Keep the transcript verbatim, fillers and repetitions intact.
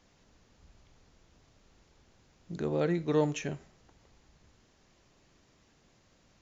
говори громче